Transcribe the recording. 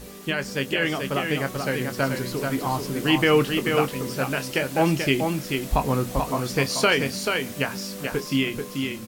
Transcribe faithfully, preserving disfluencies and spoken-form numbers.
You know, as I say, gearing up for that big episode in terms of sort of the art of the rebuild. rebuild. So let's get on to part one of the podcast. So, yes, put to you.